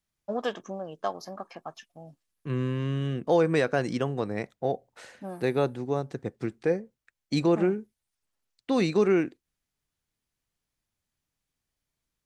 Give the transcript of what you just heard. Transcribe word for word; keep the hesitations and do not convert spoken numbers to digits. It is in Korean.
경우들도 분명히 있다고 생각해가지고. 음, 어, 그러면 약간 이런 거네. 어, 응, 내가 누구한테 베풀 때 응. 이거를 또 이거를